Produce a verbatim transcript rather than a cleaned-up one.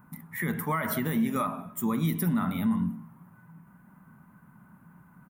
是土耳其的一个左翼政党联盟。